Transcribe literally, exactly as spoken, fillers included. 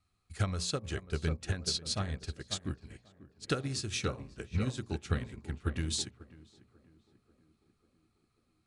become a subject of intense scientific scrutiny. Studies have shown that musical training can produce